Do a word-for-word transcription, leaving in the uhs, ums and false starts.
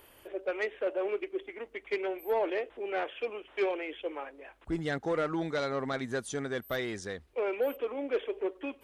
è stata messa da uno di questi gruppi che non vuole una soluzione in Somalia. Quindi ancora lunga la normalizzazione del paese? Eh, molto lunga e soprattutto